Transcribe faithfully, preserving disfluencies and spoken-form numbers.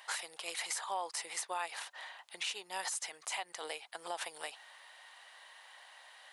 Finn gave his all to his wife, and she nursed him tenderly and lovingly.